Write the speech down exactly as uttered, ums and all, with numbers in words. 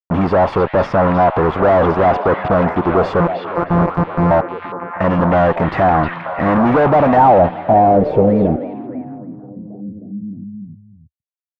He's also a best-selling author as well. His last book, Playing Through the Whistle, and An American Town. And we go about an hour on Serena.